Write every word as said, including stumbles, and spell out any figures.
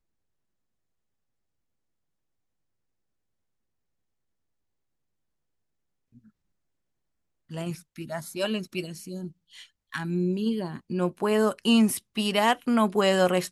La inspiración, la inspiración. Amiga, no puedo inspirar, no puedo respirar.